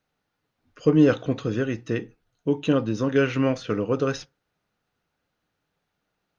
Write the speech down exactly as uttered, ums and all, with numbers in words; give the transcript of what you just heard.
Première contre-vérité, aucun des engagements sur le redressement